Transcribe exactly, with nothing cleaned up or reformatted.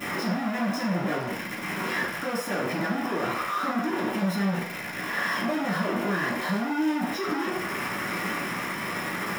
chỉ năm trăm nghìn đồng. Cơ sở thì đóng cửa, không tiếp tục kinh doanh. Đây là hậu quả thấy ngay trước mắt.